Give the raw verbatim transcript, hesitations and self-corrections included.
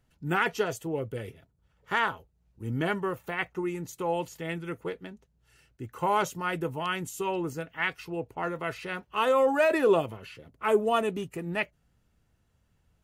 not just to obey him. How? Remember factory-installed standard equipment? Because my divine soul is an actual part of Hashem, I already love Hashem. I want to be connected.